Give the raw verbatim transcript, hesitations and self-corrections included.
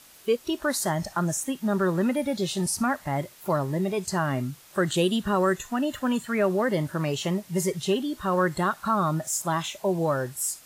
fifty percent on the Sleep Number limited edition smart bed for a limited time. For J D Power twenty twenty-three award information, visit j d power dot com slash awards.